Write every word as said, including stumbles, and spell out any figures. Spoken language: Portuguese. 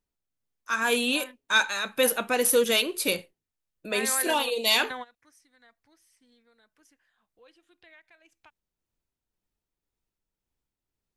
Aí a- a pe- apareceu gente, meio Ai, olha, não, estranho, né? não é possível, não é possível, não é possível. Hoje eu fui pegar aquela espada.